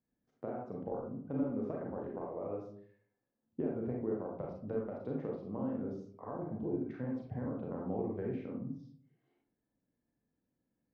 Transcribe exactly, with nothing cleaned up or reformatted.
That's important. And then the second part you brought about is, yeah, they think we have our best, their best interest in mind. Is, are we completely transparent in our motivations?